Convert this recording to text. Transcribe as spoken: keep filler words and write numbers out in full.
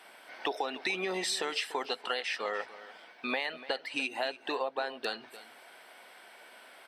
To continue his search for the treasure meant that he had to abandon